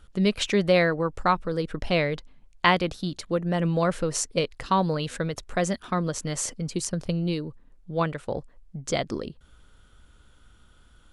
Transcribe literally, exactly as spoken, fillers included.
The mixture there were properly prepared. Added heat would metamorphose it calmly from its present harmlessness into something new, wonderful, deadly.